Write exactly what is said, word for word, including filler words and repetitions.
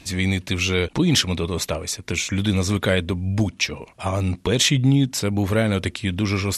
З війни ти вже по-іншому до того ставишся. Ти ж людина звикає до будь-чого. А перші дні це був реально такий дуже жорсткий